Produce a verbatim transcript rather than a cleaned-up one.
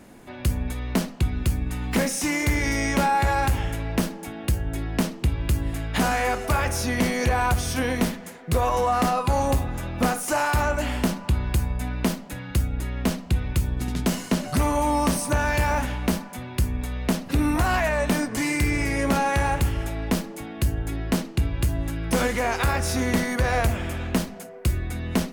Красивая, а я потерявший голову пацан. Грустная, моя любимая, только о тебе